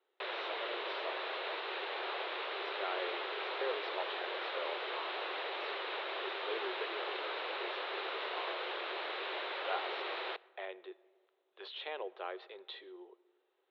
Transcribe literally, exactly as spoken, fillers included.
This guy is a fairly small channel still. His later videos basically are fast. And this channel dives into